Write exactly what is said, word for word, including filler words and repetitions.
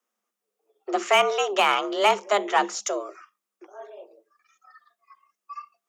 The friendly gang left the drugstore.